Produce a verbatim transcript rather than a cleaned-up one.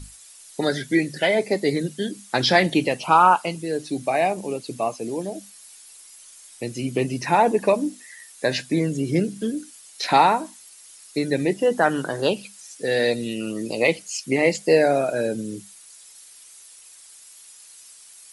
Guck mal, sie spielen Dreierkette hinten. Anscheinend geht der Tah entweder zu Bayern oder zu Barcelona. Wenn sie, wenn sie Tah bekommen, dann spielen sie hinten Tah in der Mitte, dann rechts, ähm, rechts, wie heißt der, ähm,